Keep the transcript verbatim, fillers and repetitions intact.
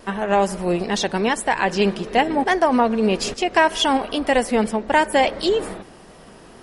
rozwój naszego miasta, a dzięki temu będą mogli mieć ciekawszą, interesującą pracę i